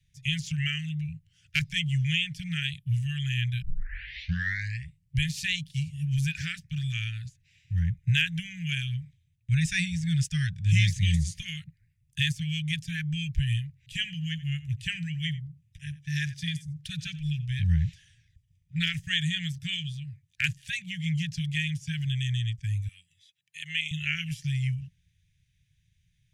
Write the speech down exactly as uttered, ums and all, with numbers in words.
It's insurmountable. I think you win tonight with Verlander. Been shaky. Was it hospitalized? Right. Not doing well. Well, they say he's going to start the he's next game. He's supposed to start. And so we'll get to that bullpen. Kimbrel, we, with Kimbrel, we had a chance to touch up a little bit. Right. Not afraid of him as a closer. I think you can get to a game seven and then anything goes. I mean, obviously you